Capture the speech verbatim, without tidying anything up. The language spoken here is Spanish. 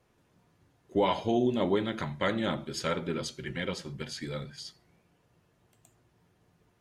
Cuajó una buena campaña a pesar de las primeras adversidades.